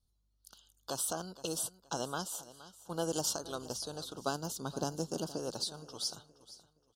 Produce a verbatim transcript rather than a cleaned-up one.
Kazán es, además, una de las aglomeraciones urbanas más grandes de la Federación Rusa.